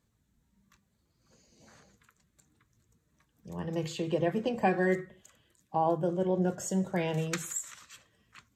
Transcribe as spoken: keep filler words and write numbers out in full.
You want to make sure you get everything covered, all the little nooks and crannies.